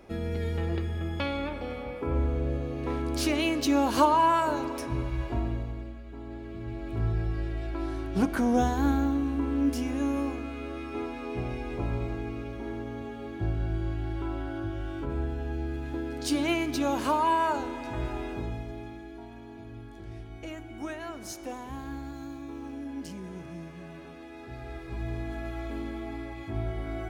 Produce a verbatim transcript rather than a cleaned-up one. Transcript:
Change your heart. Look around you. Change your heart. It will stand you.